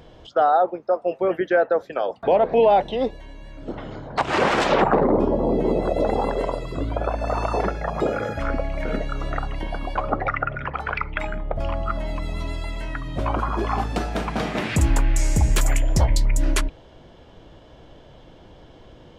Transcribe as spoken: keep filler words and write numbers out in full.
da água, então acompanha o vídeo aí até o final. Bora pular aqui.